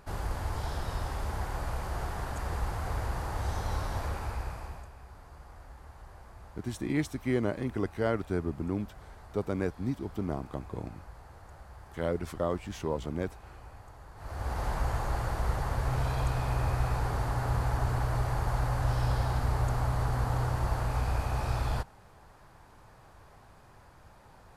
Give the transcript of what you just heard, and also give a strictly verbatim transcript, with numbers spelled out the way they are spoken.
Het is de eerste keer na enkele kruiden te hebben benoemd dat Annette niet op de naam kan komen. Kruidenvrouwtjes zoals Annette